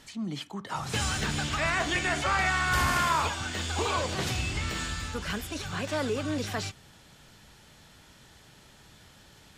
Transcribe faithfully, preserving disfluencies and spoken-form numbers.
ziemlich gut aus. Ehrliches Feuer! Du kannst nicht weiterleben, ich verstehe.